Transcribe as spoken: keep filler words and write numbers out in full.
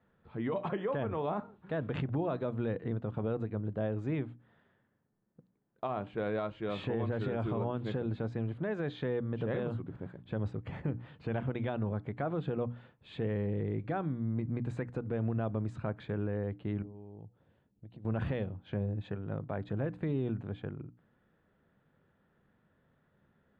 היום ונורא. כן, בחיבור אגב, אם אתה מחבר את זה גם לדייר זיו. אה, שהיה השיר האחרון. שהשיר האחרון שעשינו לפני זה, שמדבר... שהם עשו לפני כן. שהם עשו, כן. שאנחנו ניגענו רק כקאבר שלו, שגם מתעסק קצת באמונה במשחק של כאילו, מכיוון אחר, של הבית של הדפילד ושל...